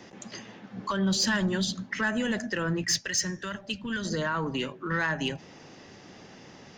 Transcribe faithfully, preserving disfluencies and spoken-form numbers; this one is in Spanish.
Con los años, Radio Electronics presentó artículos de audio, radio.